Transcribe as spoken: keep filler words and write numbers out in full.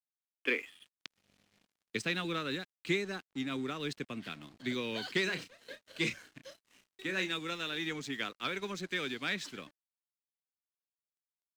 tres. Está inaugurada ya. Queda inaugurado este pantano. Digo, queda, queda, queda inaugurada la línea musical. A ver cómo se te oye, maestro.